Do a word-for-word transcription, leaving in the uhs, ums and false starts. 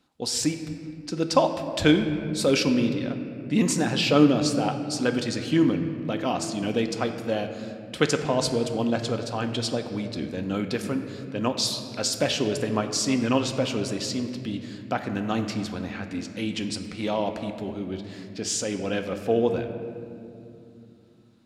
Or seep to the top. Two, social media. The internet has shown us that celebrities are human, like us. You know, they type their Twitter passwords one letter at a time, just like we do. They're no different. They're not as special as they might seem. They're not as special as they seemed to be back in the nineties when they had these agents and P R people who would just say whatever for them.